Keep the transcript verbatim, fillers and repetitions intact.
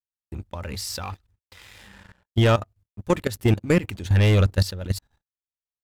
parissa. Ja podcastin merkityshän ei ole tässä välissä